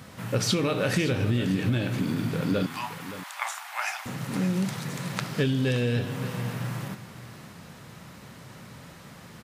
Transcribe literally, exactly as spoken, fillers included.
الصورة الأخيرة هذه اللي هنا في ال